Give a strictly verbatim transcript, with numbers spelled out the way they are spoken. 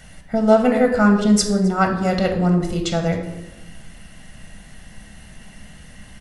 Her love and her conscience were not yet at one with each other.